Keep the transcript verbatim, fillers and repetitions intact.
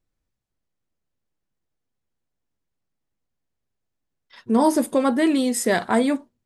Nossa, ficou uma delícia. Aí eu